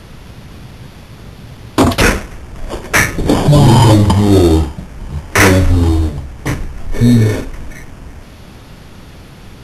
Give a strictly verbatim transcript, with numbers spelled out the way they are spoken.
Yeah.